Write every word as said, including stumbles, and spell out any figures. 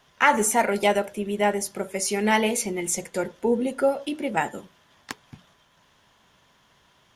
Ha desarrollado actividades profesionales en el sector público y privado.